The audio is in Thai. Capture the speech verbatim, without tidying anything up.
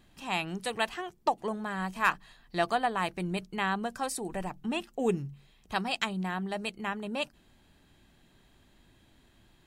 แข็งจนกระทั่งตกลงมาค่ะแล้วก็ละลายเป็นเม็ดน้ำเมื่อเข้าสู่ระดับเมฆอุ่นทำให้ไอน้ำและเม็ดน้ำในเมฆ